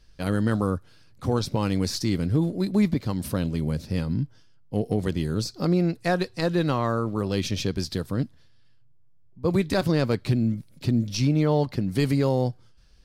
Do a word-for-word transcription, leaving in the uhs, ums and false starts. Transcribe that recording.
I remember corresponding with Stephen, who we, we've become friendly with him o- over the years. I mean, Ed, Ed and our relationship is different, but we definitely have a con- congenial, convivial